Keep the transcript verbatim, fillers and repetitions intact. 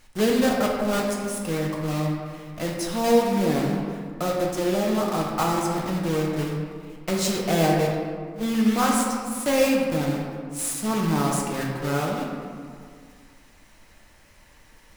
Linda approached the Scarecrow and told him of the dilemma of Ozma and Dorothy, and she added, "We must save them somehow, Scarecrow."